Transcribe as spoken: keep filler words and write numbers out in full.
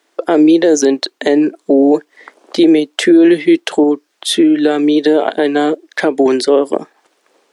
Amide sind N-O-Dimethylhydroxylamide einer Carbonsäure.